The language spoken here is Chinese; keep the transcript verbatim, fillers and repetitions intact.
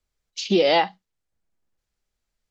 铁。